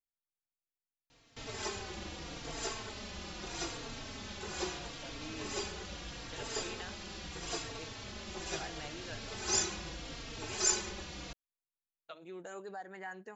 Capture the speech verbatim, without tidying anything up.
कंप्यूटरों के बारे में जानते हो?